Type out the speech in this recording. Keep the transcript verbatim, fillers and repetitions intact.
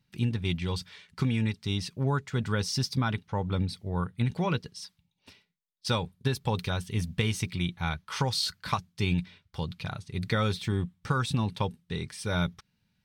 individuals, communities, or to address systematic problems or inequalities. So this podcast is basically a cross-cutting podcast. It goes through personal topics, uh,